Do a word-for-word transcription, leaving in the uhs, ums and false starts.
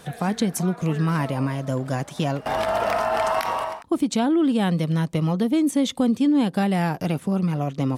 Faceți lucruri mari, a mai adăugat el. Oficialul i-a îndemnat pe moldoveni să-și continue calea reformelor democratice.